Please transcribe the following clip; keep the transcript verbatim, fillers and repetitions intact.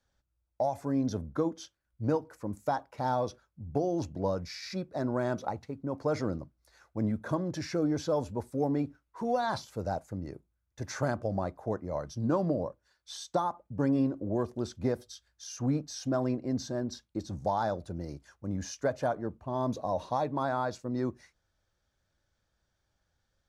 Offerings of goats, milk from fat cows, bull's blood, sheep and rams, I take no pleasure in them. When you come to show yourselves before me, who asked for that from you? To trample my courtyards? No more. Stop bringing worthless gifts, sweet-smelling incense. It's vile to me. When you stretch out your palms, I'll hide my eyes from you.